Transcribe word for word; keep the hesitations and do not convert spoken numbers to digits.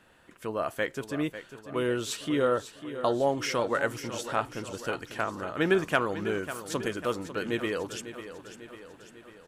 feel that effective to me. Whereas here, a long shot where everything just happens without the camera. I mean, maybe the camera will move. Sometimes it doesn't, but maybe it'll just